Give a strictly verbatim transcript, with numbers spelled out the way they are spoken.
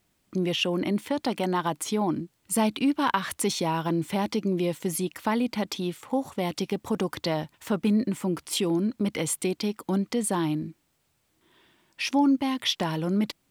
wir schon in vierter Generation. Seit über achtzig Jahren fertigen wir für Sie qualitativ hochwertige Produkte, verbinden Funktion mit Ästhetik und Design. Schwonberg Stahl und Metall